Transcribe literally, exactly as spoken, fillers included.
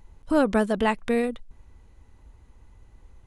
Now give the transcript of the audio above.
Poor Brother Blackbird!